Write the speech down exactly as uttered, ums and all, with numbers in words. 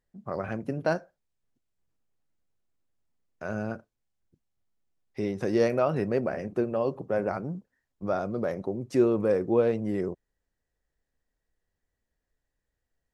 hoặc là hai mươi chín Tết. À, thì thời gian đó thì mấy bạn tương đối cũng đã rảnh và mấy bạn cũng chưa về quê nhiều.